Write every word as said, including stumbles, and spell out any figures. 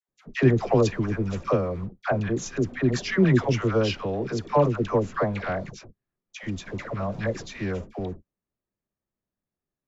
inequality within the firm, and it's, it's been extremely controversial. It's part of the Dodd-Frank Act, due to come out next year for